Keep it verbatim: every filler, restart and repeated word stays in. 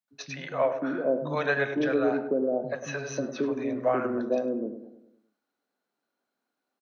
of Qudrat al-Jalal and citizens for the environment.